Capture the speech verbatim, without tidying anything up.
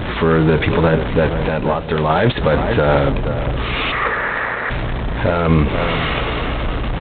for the people that, that, that lost their lives, but uh, um,